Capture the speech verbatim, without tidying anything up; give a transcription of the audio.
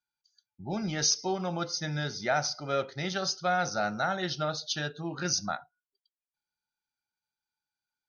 Wón je społnomócnjeny Zwjazkoweho knježerstwa za naležnosće turizma.